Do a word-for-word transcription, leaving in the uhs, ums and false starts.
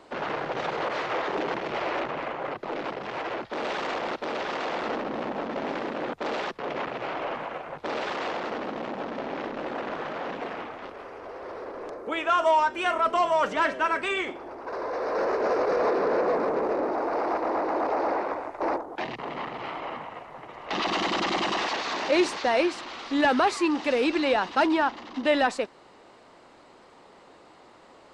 ¡Cuidado! ¡A tierra todos! ¡Ya están aquí! Esta es la más increíble hazaña de la secuela.